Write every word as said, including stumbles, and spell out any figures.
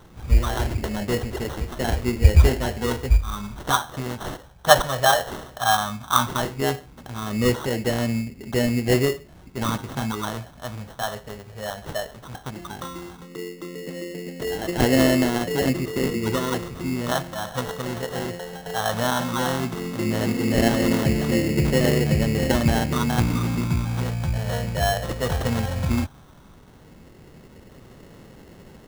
I like to do my businesses, start to do the business business, um, start to customize out, um, on site here, um, minister during, during the visit, you don't have to send a letter, everything started to do that, it's pretty cool. Uh, and then, uh, twenty six, we got like to see that, uh, hopefully that is, uh, down the road, and then from there, you know, like the day, and then the donut, on that, and, uh, it's just been